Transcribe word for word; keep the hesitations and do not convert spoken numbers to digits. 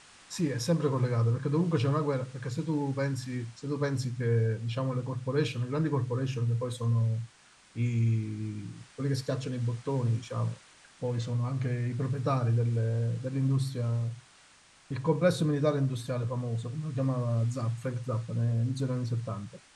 Sì, è sempre collegato, perché dovunque c'è una guerra, perché se tu pensi, se tu pensi che, diciamo, le corporation, le grandi corporation, che poi sono i, quelli che schiacciano i bottoni, diciamo, poi sono anche i proprietari delle- dell'industria, il complesso militare industriale famoso, come lo chiamava Zapp, Frank Zappa, nei- inizio degli anni settanta.